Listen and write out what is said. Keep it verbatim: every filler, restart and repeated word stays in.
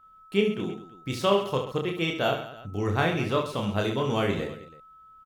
কিন্তু পিছল খটখটীকেইটাত বুঢ়াই নিজক চম্ভালিব নোৱাৰিলে